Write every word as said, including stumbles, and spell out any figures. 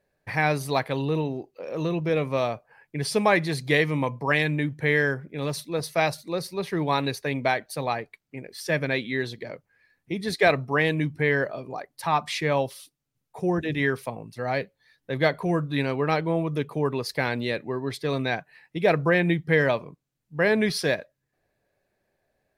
has like a little, a little bit of a, you know, somebody just gave him a brand new pair. You know, let's, let's fast, let's, let's rewind this thing back to like, you know, seven, eight years ago. He just got a brand new pair of like top shelf corded earphones, right? They've got cord, you know, we're not going with the cordless kind yet. We're, we're still in that. He got a brand new pair of them, brand new set.